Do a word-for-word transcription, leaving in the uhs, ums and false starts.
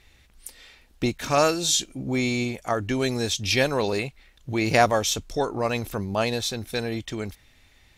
Because we are doing this generally, we have our support running from minus infinity to infinity.